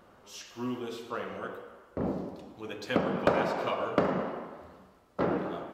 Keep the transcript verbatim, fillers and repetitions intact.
screwless framework with a tempered glass cover. Uh,